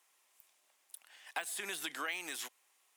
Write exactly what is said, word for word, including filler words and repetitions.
As soon as the grain is